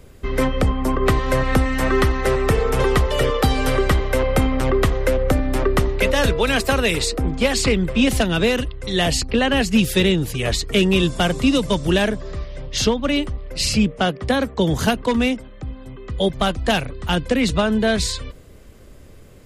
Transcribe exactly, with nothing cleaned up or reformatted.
¿Qué tal? Buenas tardes. Ya se empiezan a ver las claras diferencias en el Partido Popular sobre si pactar con Jácome o pactar a tres bandas